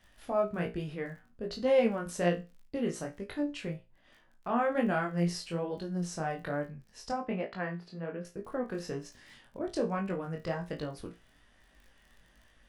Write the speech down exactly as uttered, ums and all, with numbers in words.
Fog might be here, but today, one said, it is like the country. Arm in arm they strolled in the side garden, stopping at times to notice the crocuses, or to wonder when the daffodils would